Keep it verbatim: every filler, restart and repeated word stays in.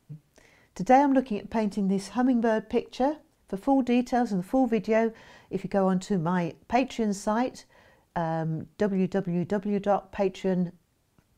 Today I'm looking at painting this hummingbird picture. For full details and the full video, if you go onto my Patreon site, um, w w w dot patreon